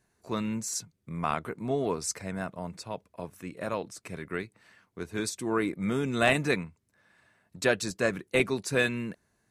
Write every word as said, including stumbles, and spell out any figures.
Auckland's Margaret Moores came out on top of the adults category with her story Moon Landing. Judges David Eggleton